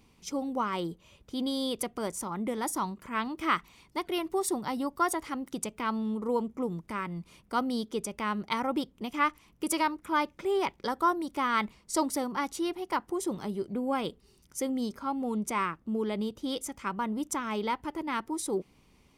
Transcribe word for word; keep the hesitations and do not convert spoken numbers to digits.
ช่วงวัยที่นี่จะเปิดสอนเดือนละสองครั้งค่ะนักเรียนผู้สูงอายุก็จะทำกิจกรรมรวมกลุ่มกันก็มีกิจกรรมแอโรบิกนะคะกิจกรรมคลายเครียดแล้วก็มีการส่งเสริมอาชีพให้กับผู้สูงอายุด้วยซึ่งมีข้อมูลจากมูลนิธิสถาบันวิจัยและพัฒนาผู้สูง